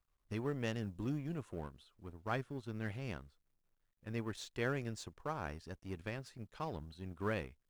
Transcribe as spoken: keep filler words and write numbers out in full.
They were men in blue uniforms with rifles in their hands, and they were staring in surprise at the advancing columns in gray.